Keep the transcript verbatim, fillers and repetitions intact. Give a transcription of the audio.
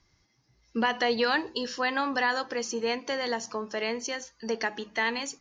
Batallón y fue nombrado presidente de las Conferencias de Capitanes